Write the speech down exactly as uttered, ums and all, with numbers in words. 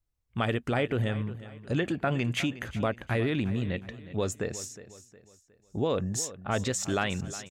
My reply to him, a little tongue-in-cheek, but I really mean it, was this: words are just lines.